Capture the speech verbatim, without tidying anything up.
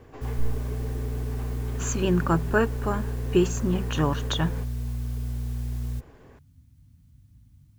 Свинка Пеппа, песни Джорджа.